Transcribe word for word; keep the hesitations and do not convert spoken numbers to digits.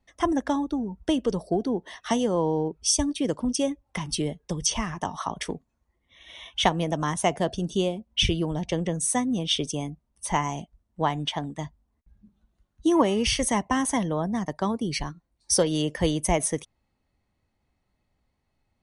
它们的高度、背部的弧度，还有相距的空间，感觉都恰到好处。上面的马赛克拼贴是用了整整三年时间才完成的。因为是在巴塞罗那的高地上，所以可以再次